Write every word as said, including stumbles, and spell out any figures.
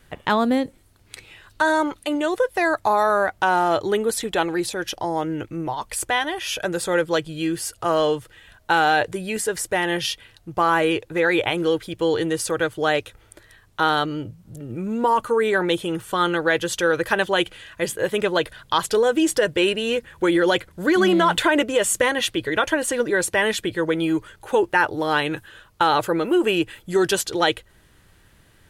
element? Um, I know that there are uh, linguists who've done research on mock Spanish and the sort of like use of uh, the use of Spanish by very Anglo people in this sort of like um, mockery or making fun register. The kind of like, I think of like hasta la vista, baby, where you're like really mm. not trying to be a Spanish speaker. You're not trying to signal that you're a Spanish speaker when you quote that line uh, from a movie. You're just like